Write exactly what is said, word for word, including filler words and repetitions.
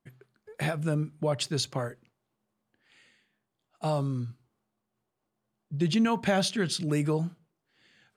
have them watch this part. Um, did you know, Pastor, it's legal